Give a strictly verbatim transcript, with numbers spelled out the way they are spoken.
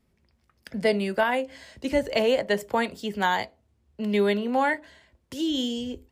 the new guy, because A, at this point, he's not new anymore. B,